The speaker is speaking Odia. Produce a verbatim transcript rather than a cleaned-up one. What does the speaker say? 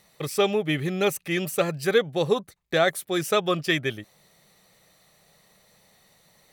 ଏ ବର୍ଷ ମୁଁ ବିଭିନ୍ନ ସ୍କିମ୍ ସାହାଯ୍ୟରେ ବହୁତ ଟ୍ୟାକ୍ସ ପଇସା ବଞ୍ଚେଇଦେଲି ।